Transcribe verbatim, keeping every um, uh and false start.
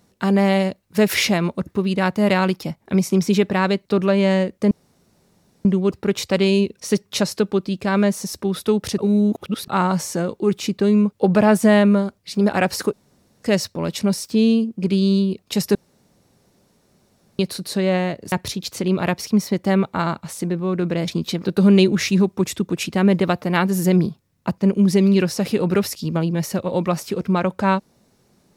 a ne ve všem odpovídá té realitě. A myslím si, že právě tohle je ten důvod, proč tady se často potýkáme se spoustou předů a s určitým obrazem, řekněme, arabské společnosti, kdy často něco, co je napříč celým arabským světem a asi by bylo dobré říct, že do toho nejužšího počtu počítáme devatenáct zemí. A ten územní rozsah je obrovský. Bavíme se o oblasti od Maroka